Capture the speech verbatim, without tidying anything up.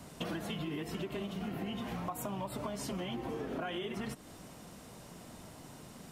Por esse dia, esse dia que a gente divide, passando o nosso conhecimento para eles, eles